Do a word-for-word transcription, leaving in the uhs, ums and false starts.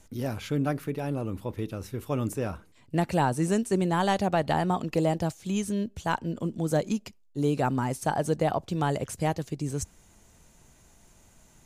Ja, schönen Dank für die Einladung, Frau Peters. Wir freuen uns sehr. Na klar, Sie sind Seminarleiter bei Dalma und gelernter Fliesen-, Platten- und Mosaiklegermeister, also der optimale Experte für dieses